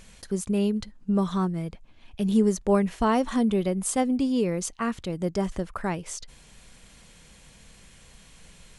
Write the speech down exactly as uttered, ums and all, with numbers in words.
was named Muhammad, and he was born five hundred seventy years after the death of Christ.